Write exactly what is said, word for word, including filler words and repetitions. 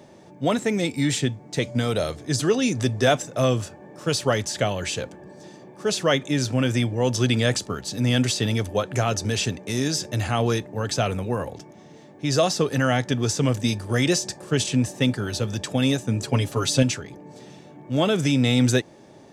One thing that you should take note of is really the depth of Chris Wright's scholarship. Chris Wright is one of the world's leading experts in the understanding of what God's mission is and how it works out in the world. He's also interacted with some of the greatest Christian thinkers of the twentieth and twenty-first century. One of the names that